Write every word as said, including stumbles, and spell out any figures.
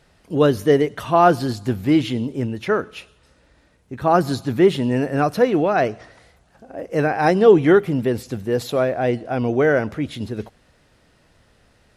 was that it causes division in the church. It causes division, and, and I'll tell you why. And I, I know you're convinced of this, so I, I, I'm aware I'm preaching to the